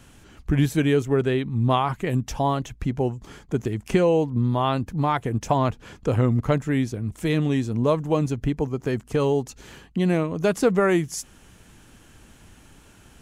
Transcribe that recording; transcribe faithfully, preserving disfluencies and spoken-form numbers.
produce videos where they mock and taunt people that they've killed, mon- mock and taunt the home countries and families and loved ones of people that they've killed. You know, that's a very